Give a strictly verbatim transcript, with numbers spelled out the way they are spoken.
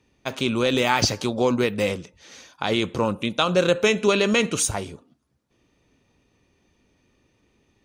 aquilo, ele acha que o golo é dele. Aí pronto, então de repente o elemento saiu.